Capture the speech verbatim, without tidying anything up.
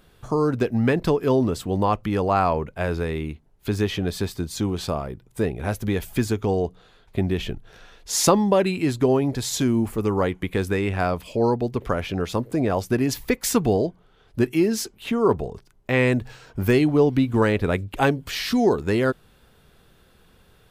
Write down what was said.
heard that mental illness will not be allowed as a physician-assisted suicide thing. It has to be a physical condition. Somebody is going to sue for the right because they have horrible depression or something else that is fixable, that is curable, and they will be granted. I, I'm sure they are